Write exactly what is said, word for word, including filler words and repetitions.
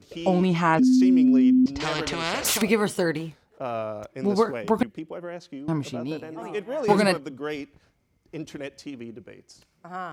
he only had seemingly tell it to us. Should we give her thirty? Uh, in well, this way. Do people ever ask you about that ending? It really we're is gonna... one of the great internet T V debates. Uh-huh.